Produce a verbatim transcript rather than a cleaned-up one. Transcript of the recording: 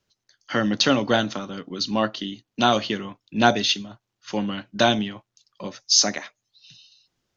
Her maternal grandfather was Marquis Naohiro Nabeshima, former daimyo of Saga.